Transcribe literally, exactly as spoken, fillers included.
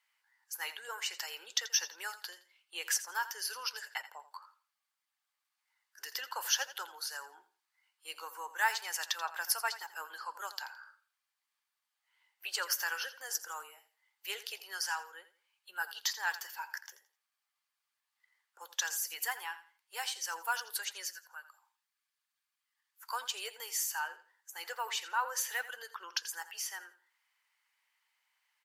znajdują się tajemnicze przedmioty i eksponaty z różnych epok. Gdy tylko wszedł do muzeum, jego wyobraźnia zaczęła pracować na pełnych obrotach. Widział starożytne zbroje, wielkie dinozaury i magiczne artefakty. Podczas zwiedzania Jaś zauważył coś niezwykłego. W kącie jednej z sal znajdował się mały srebrny klucz z napisem